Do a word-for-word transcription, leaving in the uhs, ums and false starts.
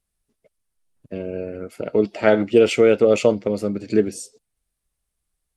آه، فقلت حاجة كبيرة شوية تبقى شنطة مثلا بتتلبس.